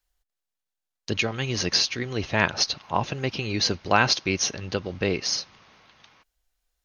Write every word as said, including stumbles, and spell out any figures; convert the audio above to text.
The drumming is extremely fast, often making use of blast beats and double bass.